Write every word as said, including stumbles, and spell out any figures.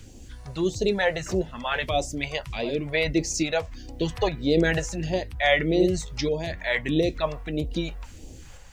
दूसरी मेडिसिन हमारे पास में है आयुर्वेदिक सिरप। दोस्तों ये मेडिसिन है एडमिन्स जो है एडले कंपनी की